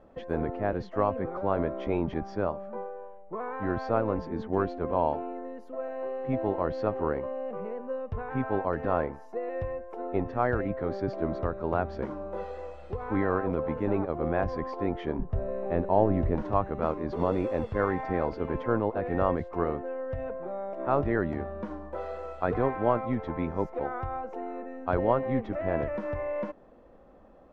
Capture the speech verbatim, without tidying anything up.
than the catastrophic climate change itself. Your silence is worst of all. People are suffering. People are dying. Entire ecosystems are collapsing. We are in the beginning of a mass extinction, and all you can talk about is money and fairy tales of eternal economic growth. How dare you? I don't want you to be hopeful. I want you to panic.